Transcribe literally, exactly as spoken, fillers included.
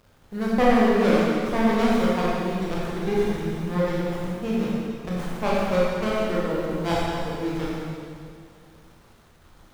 In the following year, Simon also had an interest in business in Northern Mesopotamia and to fight for